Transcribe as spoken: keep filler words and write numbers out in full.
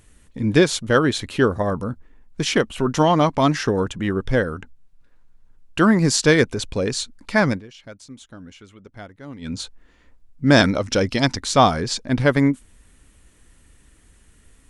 In this very secure harbor, the ships were drawn up on shore to be repaired. During his stay at this place, Cavendish had some skirmishes with the Patagonians, men of gigantic size and having